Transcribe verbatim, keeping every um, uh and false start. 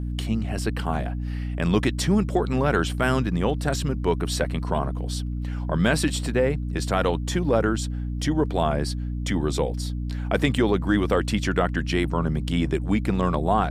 King Hezekiah, and look at two important letters found in the Old Testament book of Second Chronicles. Our message today is titled Two Letters, Two Replies, Two Results. I think you'll agree with our teacher, Doctor J. Vernon McGee, that we can learn a lot